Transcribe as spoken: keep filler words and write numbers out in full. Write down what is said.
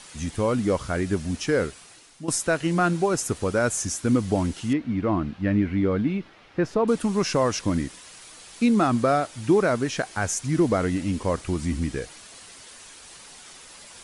دیجیتال یا خرید ووچر مستقیما با استفاده از سیستم بانکی ایران یعنی ریالی حسابتون رو شارژ کنید. این منبع دو روش اصلی رو برای این کار توضیح میده.